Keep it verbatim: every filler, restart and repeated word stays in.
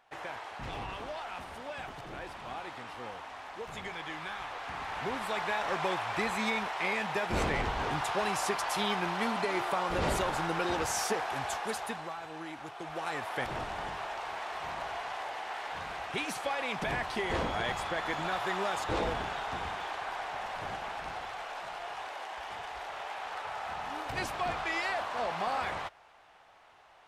Oh, what a flip. Nice body control. What's he going to do now? Moves like that are both dizzying and devastating. In twenty sixteen, the New Day found themselves in the middle of a sick and twisted rivalry with the Wyatt family. He's fighting back here. I expected nothing less, Cole. This might be it. Oh, my.